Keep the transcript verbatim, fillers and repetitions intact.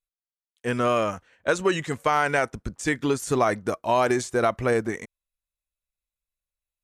And uh, that's where you can find out the particulars to like the artists that I play at the